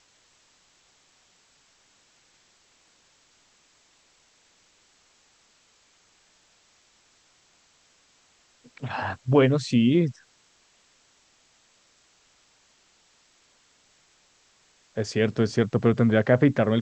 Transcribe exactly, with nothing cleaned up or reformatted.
Ah, bueno, sí, es cierto, es cierto, pero tendría que afeitarme